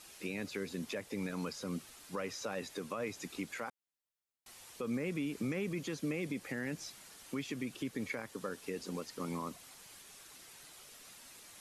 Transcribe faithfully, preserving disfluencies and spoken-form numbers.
The answer is injecting them with some rice-sized device to keep track. But maybe, maybe, just maybe, parents, we should be keeping track of our kids and what's going on.